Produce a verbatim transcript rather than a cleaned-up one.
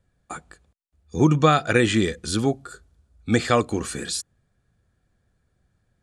Hudba, režie, zvuk Michal Kurfiřt.